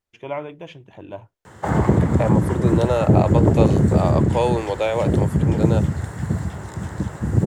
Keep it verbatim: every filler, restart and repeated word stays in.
المشكلة عندك ده عشان تحلها. يعني المفروض ان انا ابطل اقاوم واضيع وقت، المفروض ان انا